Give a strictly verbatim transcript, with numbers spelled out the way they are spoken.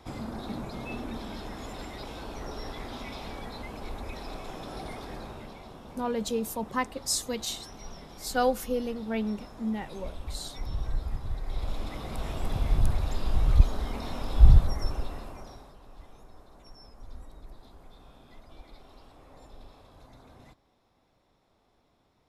Technology for packet switch self-healing ring networks.